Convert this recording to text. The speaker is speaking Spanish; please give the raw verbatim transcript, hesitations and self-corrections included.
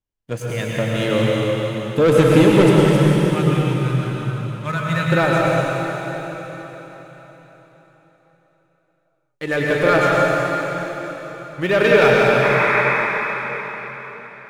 Lo siento, amigo. Todo ese tiempo estuviste ocupado. Ahora mira atrás. El Alcatraz. Mira arriba.